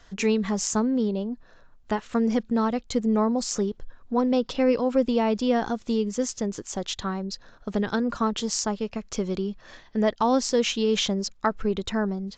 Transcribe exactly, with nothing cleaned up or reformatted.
dream has some meaning, that from the hypnotic to the normal sleep one may carry over the idea of the existence at such times of an unconscious psychic activity, and that all associations are predetermined.